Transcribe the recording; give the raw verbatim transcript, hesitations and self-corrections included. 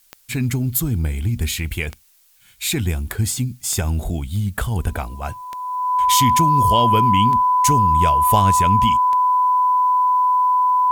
人生中最美丽的诗篇，是两颗心相互依靠的港湾，是中华文明重要发祥地。